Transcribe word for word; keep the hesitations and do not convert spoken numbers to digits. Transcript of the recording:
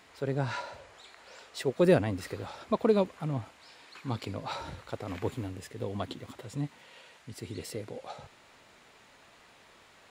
それが証拠ではないんですけど、まあ、これがあの牧の方の墓碑なんですけど、お牧の方ですね、光秀聖母。